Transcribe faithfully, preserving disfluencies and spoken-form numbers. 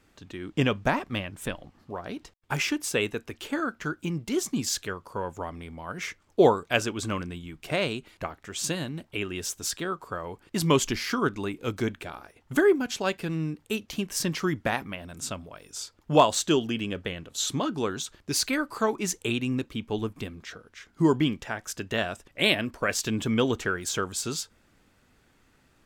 to do in a Batman film, right? I should say that the character in Disney's Scarecrow of Romney Marsh, or as it was known in the U K, Doctor Syn, alias the Scarecrow, is most assuredly a good guy. Very much like an eighteenth century Batman in some ways. While still leading a band of smugglers, the Scarecrow is aiding the people of Dymchurch, who are being taxed to death and pressed into military services.